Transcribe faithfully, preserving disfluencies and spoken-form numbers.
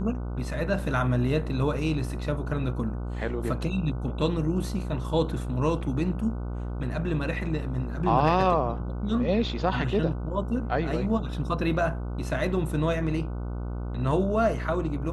بيساعدها في العمليات اللي هو ايه الاستكشاف والكلام ده كله. حلو جدا. فكان القبطان الروسي كان خاطف مراته وبنته من قبل ما رحله من قبل ما الرحله اه تبدا اصلا، ماشي صح كده. علشان خاطر ايوه ايوه ايوه عشان خاطر ايه بقى يساعدهم في ان هو يعمل ايه، ان هو يحاول يجيب لهم